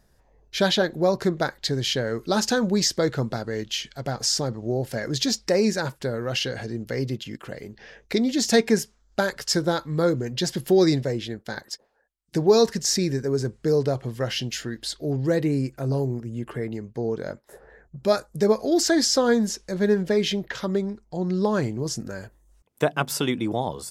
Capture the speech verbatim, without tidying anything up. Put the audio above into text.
Shashank, welcome back to the show. Last time we spoke on Babbage about cyber warfare, it was just days after Russia had invaded Ukraine. Can you just take us back to that moment, just before the invasion, in fact? The world could see that there was a build-up of Russian troops already along the Ukrainian border. But there were also signs of an invasion coming online, wasn't there? There absolutely was.